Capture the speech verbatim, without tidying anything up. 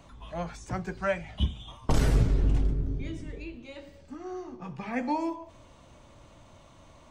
Oh, it's time to pray. Here's your Eid gift. A Bible?